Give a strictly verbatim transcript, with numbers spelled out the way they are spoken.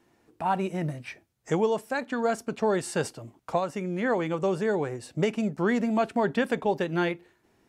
body image. It will affect your respiratory system, causing narrowing of those airways, making breathing much more difficult at night,